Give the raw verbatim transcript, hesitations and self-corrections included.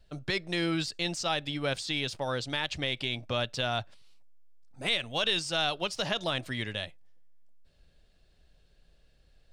some big news inside the U F C as far as matchmaking, but uh, man, what is uh, what's the headline for you today?